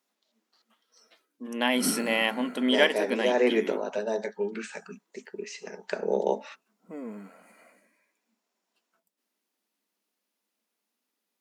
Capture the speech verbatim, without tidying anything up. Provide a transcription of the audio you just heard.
ないっすね。ほんと見られたくないっていう。見られるとまたなんかこううるさく言ってくるし、なんかもう、うん